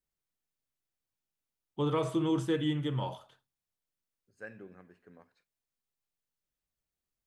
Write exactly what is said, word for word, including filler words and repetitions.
Oder hast du nur Serien gemacht? Sendungen habe ich gemacht.